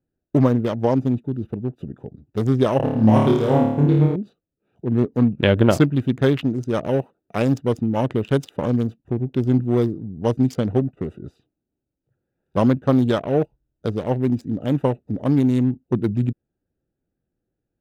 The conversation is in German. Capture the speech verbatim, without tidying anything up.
um ein wa wahnsinnig gutes Produkt zu bekommen. Das ist ja auch normal und wir und Ja, genau. Simplification ist ja auch eins, was 'n Makler schätzt, vor allem wenn's Produkte sind, wo er was nicht sein Home-Turf ist. Damit kann ich ja auch also auch wenn ich's ihm einfach und angenehm oder digi